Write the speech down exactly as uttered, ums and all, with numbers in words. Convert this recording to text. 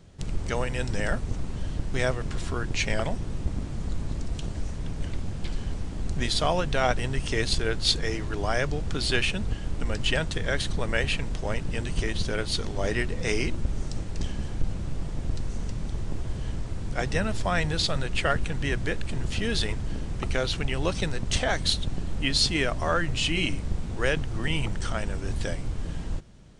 Going in there, we have a preferred channel. The solid dot indicates that it's a reliable position. The magenta exclamation point indicates that it's a lighted eight. Identifying this on the chart can be a bit confusing because when you look in the text you see a R G, red-green kind of a thing.